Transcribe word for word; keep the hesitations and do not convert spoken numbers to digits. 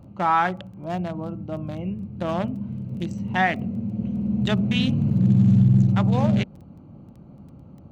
cart whenever the man turn his head. जब भी अब वो